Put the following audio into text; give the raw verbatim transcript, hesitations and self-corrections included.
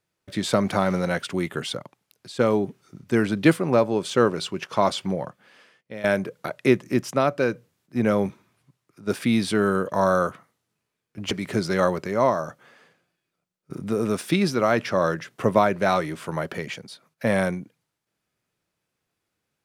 you sometime in the next week or so. So there's a different level of service which costs more. And it it's not that, you know, the fees are, are because they are what they are. The, the fees that I charge provide value for my patients. And